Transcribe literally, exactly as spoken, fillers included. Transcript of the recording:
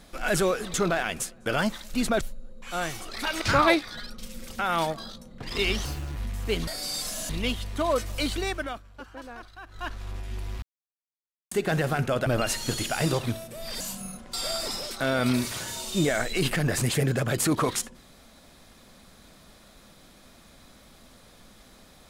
Also, schon bei eins. Bereit? Diesmal... Eins. Sorry. Au. Ich bin nicht tot. Ich lebe noch. Stick an der Wand dort einmal was. Wird dich beeindrucken. Ähm, ja, ich kann das nicht, wenn du dabei zuguckst.